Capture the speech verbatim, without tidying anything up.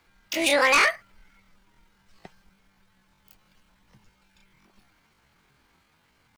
Toujours là?